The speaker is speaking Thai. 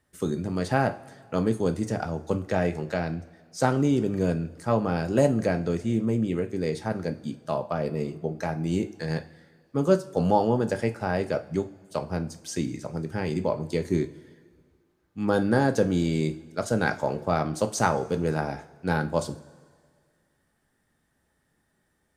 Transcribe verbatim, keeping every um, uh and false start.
ฝืนธรรมชาติเราไม่ควรที่จะเอากลไกของการสร้างหนี้เป็นเงินเข้ามาเล่นกันโดยที่ไม่มี regulation กันอีกต่อไปในวงการนี้นะฮะมันก็ผมมองว่ามันจะคล้ายๆกับยุคสองพันสิบสี่ สองพันสิบห้าอย่างที่บอกเมื่อกี้คือมันน่าจะมีลักษณะของความซบเซาเป็นเวลานานพอสม